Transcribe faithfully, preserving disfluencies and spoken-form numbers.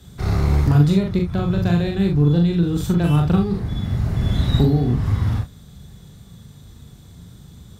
మంచిగా టిక్ టాక్లో తయారైన ఈ బురద నీళ్ళు చూస్తుంటే మాత్రం ఓ